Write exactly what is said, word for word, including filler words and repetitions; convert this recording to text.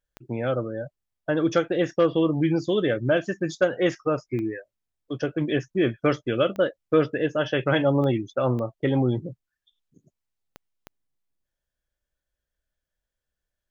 ya arabaya. Hani uçakta S-Class olur, business olur ya. Mercedes'te cidden S-Class gibi ya. Uçakta bir S değil de first diyorlar da first de S aşağı yukarı aynı anlamına geliyor işte, anla. Kelime uyumu.